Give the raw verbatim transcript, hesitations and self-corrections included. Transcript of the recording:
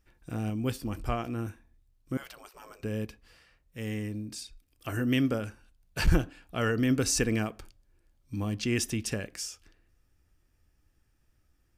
um, with my partner, moved in with mum and dad, and I remember, I remember setting up my G S T tax